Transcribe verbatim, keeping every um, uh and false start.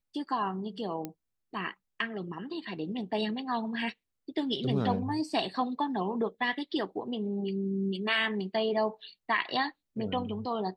Chứ còn như kiểu bạn ăn lẩu mắm thì phải đến miền Tây mới ngon không ha? Chứ tôi nghĩ Đúng miền Trung rồi. ấy sẽ không có nấu được ra cái kiểu của miền miền miền Nam, miền Tây đâu. Tại á, miền Trung chúng Ừ. tôi là